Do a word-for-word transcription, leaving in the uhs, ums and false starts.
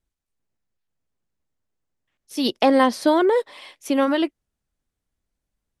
Sí, en la zona, si no me